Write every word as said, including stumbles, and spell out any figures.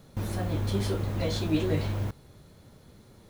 สนิทที่สุดในชีวิตเลย